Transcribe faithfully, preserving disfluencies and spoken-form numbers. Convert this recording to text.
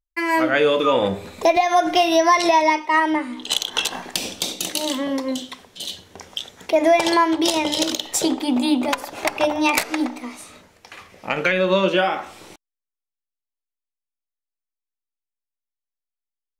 Acá hay otro. Tenemos que llevarle a la cama. Uh-huh. Que duerman bien, chiquititos, pequeñajitas. Han caído dos ya.